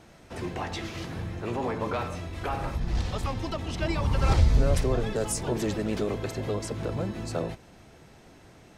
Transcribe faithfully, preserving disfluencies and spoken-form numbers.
În pace. Să nu vă mai băgați. Gata. Asta îmi fută pușcăria, uite de la... Dumneavoastră ori îmi dați optzeci de mii de euro peste două săptămâni sau...